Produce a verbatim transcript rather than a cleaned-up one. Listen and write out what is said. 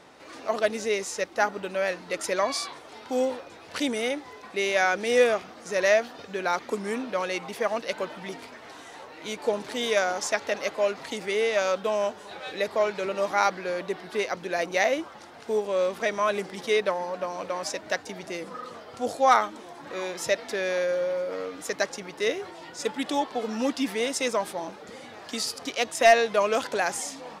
organisé cet arbre de Noël d'excellence pour primer les euh, meilleurs élèves de la commune dans les différentes écoles publiques, y compris euh, certaines écoles privées, euh, dont l'école de l'honorable député Abdoulaye Ndiaye, pour euh, vraiment l'impliquer dans, dans, dans cette activité. Pourquoi euh, cette, euh, cette activité? C'est plutôt pour motiver ces enfants qui, qui excellent dans leur classe.